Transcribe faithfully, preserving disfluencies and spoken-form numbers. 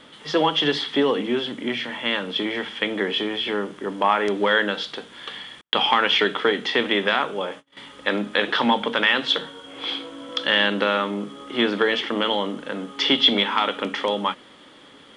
He said, I want you to just feel it. Use, use your hands, use your fingers, use your, your body awareness to, to harness your creativity that way and, and come up with an answer. And um, he was very instrumental in, in teaching me how to control my